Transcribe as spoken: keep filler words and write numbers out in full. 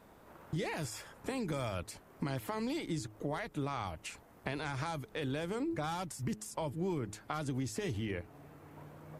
Yes, thank God. My family is quite large, and I have eleven guards bits of wood, as we say here.